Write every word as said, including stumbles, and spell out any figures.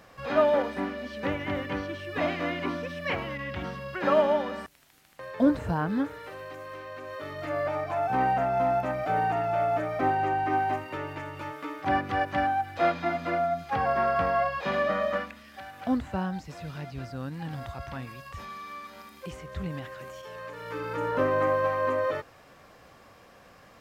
Onde femme. Onde femme, c'est sur Radio Zone quatre-vingt-treize point huit et c'est tous les mercredis.